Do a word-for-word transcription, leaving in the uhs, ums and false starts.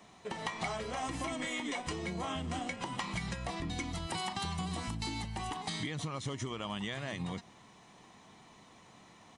A la familia cubana. Bien, son las ocho de la mañana en nuestro